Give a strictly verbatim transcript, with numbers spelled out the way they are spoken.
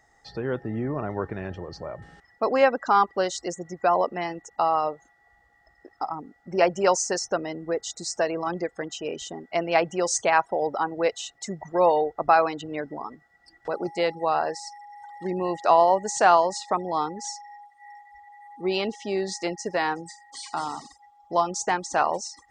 Stay here at the U, and I work in Angela's lab. What we have accomplished is the development of um, the ideal system in which to study lung differentiation and the ideal scaffold on which to grow a bioengineered lung. What we did was removed all the cells from lungs, reinfused into them uh, lung stem cells,